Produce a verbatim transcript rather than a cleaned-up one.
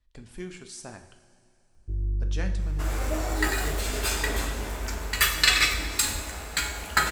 Confucius said, "A gentleman